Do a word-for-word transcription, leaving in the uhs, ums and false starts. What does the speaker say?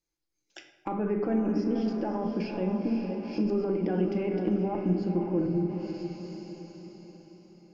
Aber wir können uns nicht darauf beschränken, unsere Solidarität in Worten zu bekunden.